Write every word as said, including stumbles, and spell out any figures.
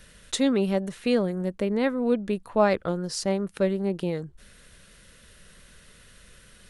Toomey had the feeling that they never would be quite on the same footing again.